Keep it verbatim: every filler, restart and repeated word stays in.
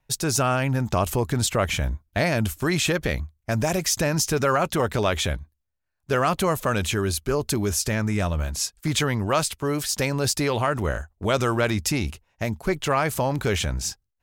design, and thoughtful construction, and free shipping, and that extends to their outdoor collection. Their outdoor furniture is built to withstand the elements, featuring rust-proof stainless steel hardware, weather-ready teak, and quick-dry foam cushions.